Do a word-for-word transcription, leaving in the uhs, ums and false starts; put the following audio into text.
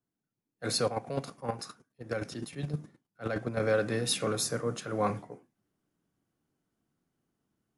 Elle se rencontre entre et d'altitude à Laguna Verde sur le Cerro Chalhuanco.